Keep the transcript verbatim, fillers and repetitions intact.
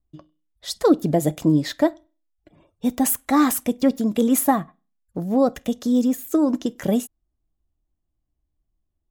Что у тебя за книжка? Это сказка, тетенька Лиса. Вот какие рисунки красивые.